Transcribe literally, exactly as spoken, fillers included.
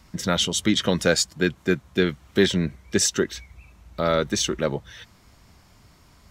international speech contest, the the division district uh, district level.